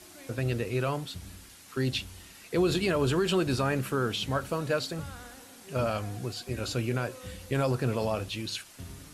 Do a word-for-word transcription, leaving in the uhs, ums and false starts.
the thing into eight ohms for each. It was, you know, it was originally designed for smartphone testing. Um, was, you know, so you're not, you're not looking at a lot of juice